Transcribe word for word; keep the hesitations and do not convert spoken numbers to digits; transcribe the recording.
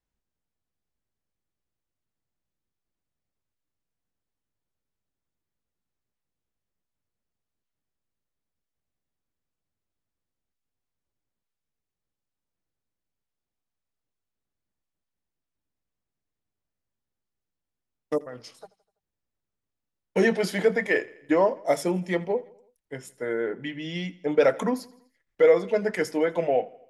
No manches. Oye, pues fíjate que yo hace un tiempo, este, viví en Veracruz, pero haz de cuenta que estuve como